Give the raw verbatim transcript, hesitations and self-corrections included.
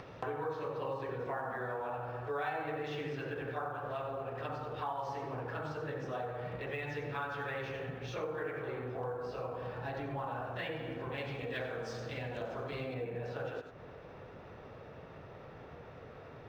We work so closely with Farm Bureau on a variety of issues at the department level when it comes to policy, when it comes to things like advancing conservation, so critically important. So I do want to thank you for making a difference and uh, for being a, such a